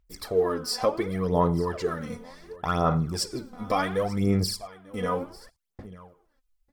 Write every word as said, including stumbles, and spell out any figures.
towards helping you along your journey. Um, this is by no means, you know,